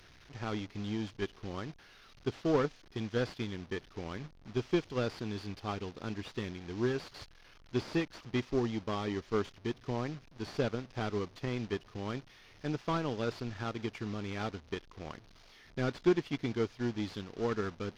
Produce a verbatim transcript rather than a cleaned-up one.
how you can use Bitcoin. The fourth, investing in Bitcoin. The fifth lesson is entitled Understanding the Risks. The sixth, before you buy your first Bitcoin. The seventh, how to obtain Bitcoin. And the final lesson, how to get your money out of Bitcoin. Now, it's good if you can go through these in order, but